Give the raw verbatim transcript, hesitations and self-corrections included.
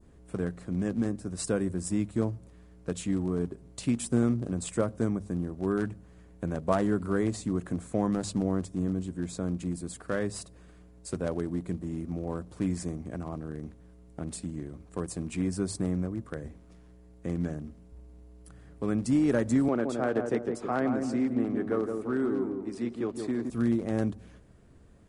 for their commitment to the study of Ezekiel, that you would teach them and instruct them within your word, and that by your grace you would conform us more into the image of your Son, Jesus Christ, so that way we can be more pleasing and honoring unto you. For it's in Jesus' name that we pray. Amen. Well, indeed, I do want to try to take the time this evening to go through Ezekiel two, three, and